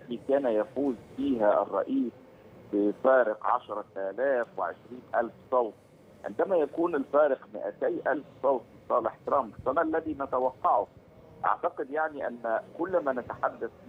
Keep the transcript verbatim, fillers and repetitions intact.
كان يفوز فيها الرئيس بفارق عشرة آلاف وعشرين ألف صوت، عندما يكون الفارق مئتي ألف صوت لصالح ترامب فما الذي نتوقعه؟ أعتقد يعني أن كل ما نتحدث